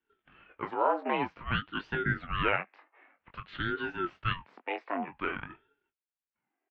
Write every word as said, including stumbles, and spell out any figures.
As well as ways to make your cities react to changes in states based on your data.